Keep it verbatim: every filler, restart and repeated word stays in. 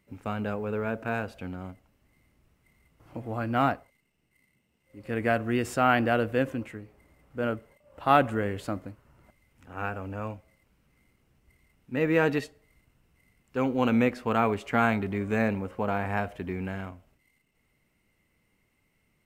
and find out whether I passed or not. Well, why not? You could have got reassigned out of infantry, been a padre or something. I don't know. Maybe I just don't want to mix what I was trying to do then with what I have to do now.